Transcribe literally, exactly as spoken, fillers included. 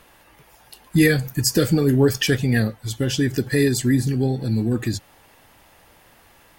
Yeah, it's definitely worth checking out, especially if the pay is reasonable and the work is